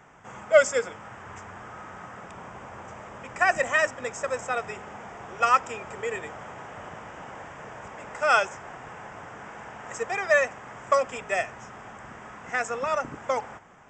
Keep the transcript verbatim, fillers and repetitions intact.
No, seriously. Because it has been accepted inside of the locking community. Because it's a bit of a funky dance. It has a lot of funk